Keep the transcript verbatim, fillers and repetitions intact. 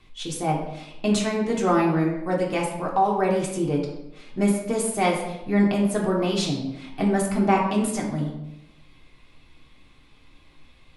she said, entering the drawing room where the guests were already seated. "Miss Fisk says you're in insubordination and must come back instantly."